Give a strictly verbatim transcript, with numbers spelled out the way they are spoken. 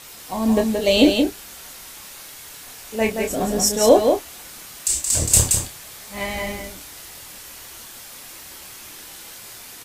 on the flame like this on the stove, and